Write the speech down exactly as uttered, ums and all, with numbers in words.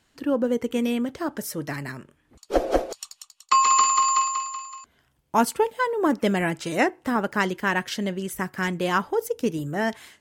ඔබ වෙත ගෙනීමට අප සූදානම්. ඔස්ට්‍රේලියානු මධ්‍යම රජය තාවකාලික ආරක්ෂණ වීසා කාණ්ඩය අහෝසි කිරීම